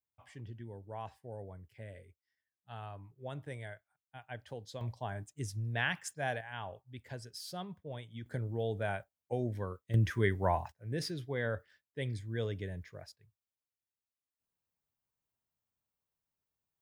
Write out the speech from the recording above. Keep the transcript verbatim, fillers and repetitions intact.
option to do a Roth four oh one k. Um, one thing I, I've told some clients is max that out, because at some point you can roll that over into a Roth. And this is where things really get interesting.